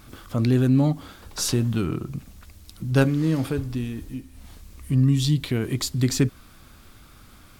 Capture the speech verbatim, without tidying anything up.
enfin, de l'événement, c'est de, d'amener en fait des, une musique ex, d'exception.